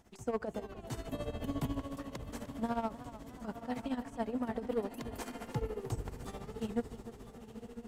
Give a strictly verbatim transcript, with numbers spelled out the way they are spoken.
ಸೋಗದ ನಾ ಒಗ್ಗರಣೆ ಹಾಕಿ ಸರಿ ಮಾಡಿದ್ರು ಏನು